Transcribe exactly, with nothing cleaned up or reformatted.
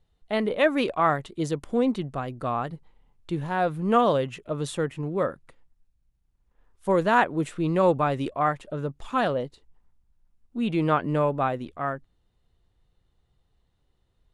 And every art is appointed by God to have knowledge of a certain work. For that which we know by the art of the pilot, we do not know by the art